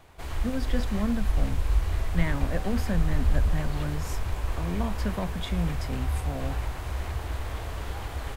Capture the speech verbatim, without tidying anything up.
It was just wonderful. Now, it also meant that there was a lot of opportunity for